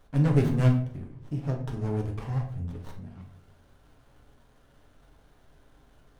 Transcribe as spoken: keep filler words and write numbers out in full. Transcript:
I know he's meant to. He helped to lower the coffin just now.